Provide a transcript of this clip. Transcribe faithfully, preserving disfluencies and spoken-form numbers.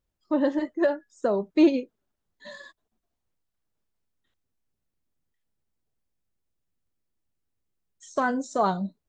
我的那个手臂。酸爽。